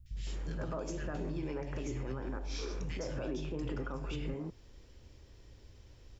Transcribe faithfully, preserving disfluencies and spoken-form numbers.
about Islam giving a credit and whatnot. That's what we came to the conclusion.